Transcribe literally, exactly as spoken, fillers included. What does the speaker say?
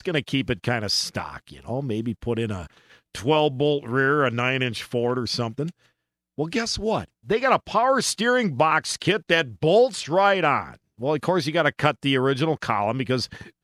going to keep it kind of stock, you know, maybe put in a twelve-bolt rear, a nine-inch Ford or something. Well, guess what? They got a power steering box kit that bolts right on. Well, of course, you got to cut the original column because